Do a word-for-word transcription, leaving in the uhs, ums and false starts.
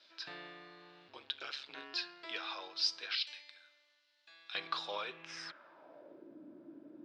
und öffnet ihr Haus der Schnecke. Ein Kreuz